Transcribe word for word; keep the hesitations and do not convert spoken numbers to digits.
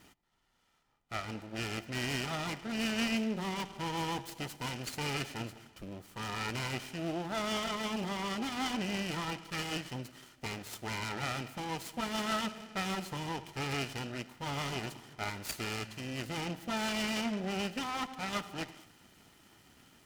And with me I bring the Pope's dispensations to furnish you helm on any occasions. Then swear and forswear as occasion requires, and cities inflame with your Catholic